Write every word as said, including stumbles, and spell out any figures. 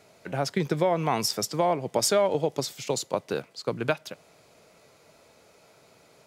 Det här ska ju inte vara en mansfestival, hoppas jag, och hoppas förstås på att det ska bli bättre.